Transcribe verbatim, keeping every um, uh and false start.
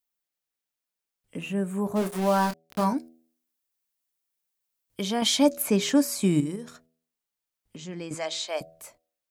Je vous revois quand? J'achète ces chaussures. Je les achète.